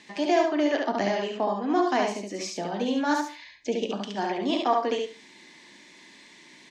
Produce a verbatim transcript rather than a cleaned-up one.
だけで送れるお便りフォームも開設しております。ぜひお気軽にお送り